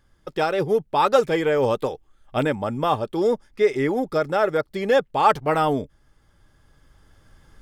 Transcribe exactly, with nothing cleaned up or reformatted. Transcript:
ત્યારે હું પાગલ થઈ રહ્યો હતો અને મનમાં હતું કે એવું કરનાર વ્યક્તિને પાઠ ભણાવું.